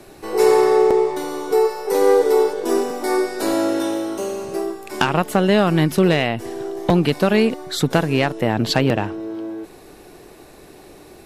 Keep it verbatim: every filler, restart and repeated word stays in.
Arratsaldeon entzule, ongi etorri Zutargi artean saiora.